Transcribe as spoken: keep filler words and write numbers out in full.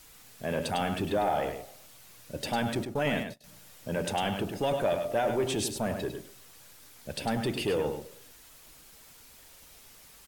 and a time to die, a time to plant, and a time to pluck up that which is planted, a time to kill,